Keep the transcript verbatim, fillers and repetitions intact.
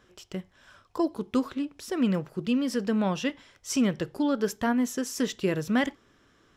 Колко тухли са ми необходими, за да може синята кула да стане със същия размер,